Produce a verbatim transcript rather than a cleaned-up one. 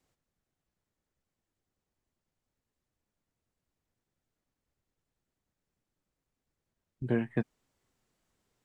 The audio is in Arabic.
بركة.